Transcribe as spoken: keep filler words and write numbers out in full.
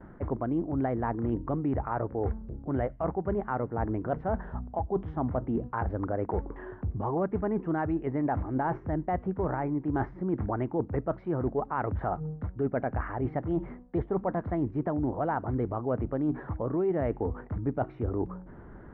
को पनि उनलाई लाग्ने गम्भीर आरोप हो। उनलाई अर्को पनि आरोप लाग्ने गर्छ, अकुत सम्पत्ति आर्जन गरेको। भगवती पनि चुनावी एजेन्डा भन्दा सेम्प्याथीको राजनीतिमा सीमित बनेको विपक्षीहरूको आरोप छ। दुई पटक हारिसके तेस्रो पटक चाहिँ जिताउनु होला भन्दै भगवती पनि रोइरहेको विपक्षीहरू